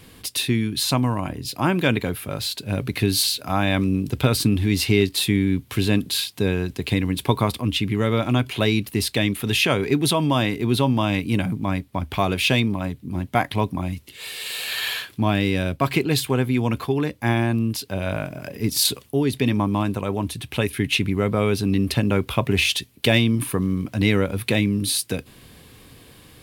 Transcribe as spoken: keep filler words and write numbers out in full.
to summarize, I'm going to go first uh, because I am the person who is here to present the the Cane and Rinse podcast on Chibi Robo, and I played this game for the show. It was on my it was on my you know my my pile of shame, my my backlog, my my uh, bucket list, whatever you want to call it, and uh, it's always been in my mind that I wanted to play through Chibi Robo as a Nintendo published game from an era of games that